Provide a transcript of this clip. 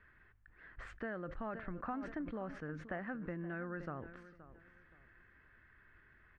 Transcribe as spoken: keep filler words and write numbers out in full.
Still, apart from constant losses, there have been no results.